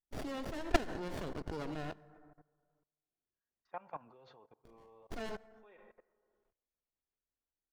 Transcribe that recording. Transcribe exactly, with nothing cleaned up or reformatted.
是香港歌手的歌吗？香港歌手的歌会。